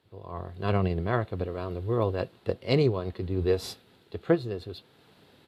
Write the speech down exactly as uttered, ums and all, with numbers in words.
are not only in America but around the world, that, that anyone could do this to prisoners who's